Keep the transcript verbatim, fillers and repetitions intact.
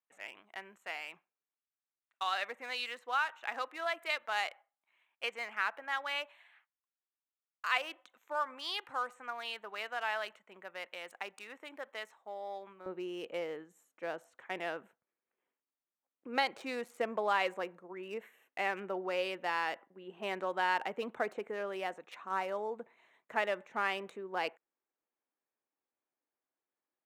and say, "Oh, everything that you just watched, I hope you liked it, but it didn't happen that way." I, for me personally, the way that I like to think of it is, I do think that this whole movie is just kind of meant to symbolize, like, grief and the way that we handle that. I think particularly as a child, kind of trying to, like,